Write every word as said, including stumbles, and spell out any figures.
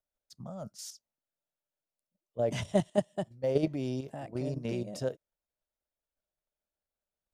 months. Like, maybe That we could be need it. to